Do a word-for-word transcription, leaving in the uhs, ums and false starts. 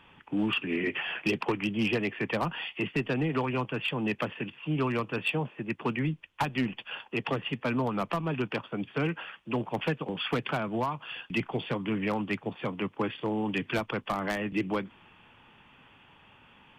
couches, les, les produits d'hygiène, et cetera. Et cette année, l'orientation n'est pas celle-ci. L'orientation, c'est des produits adultes. Et principalement, on a pas mal de personnes seules. Donc, en fait, on souhaiterait avoir des conserves de viande, des conserves de poisson, des plats préparés, des boîtes